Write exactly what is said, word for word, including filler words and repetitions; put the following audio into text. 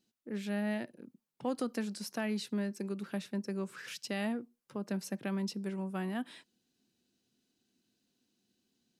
że po to też dostaliśmy tego Ducha Świętego w chrzcie, potem w sakramencie bierzmowania,